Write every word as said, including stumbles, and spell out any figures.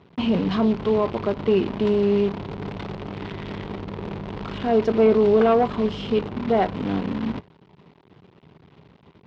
เห็นทำตัวปกติดีใครจะไปรู้แล้วว่าเขาคิดแบบนั้น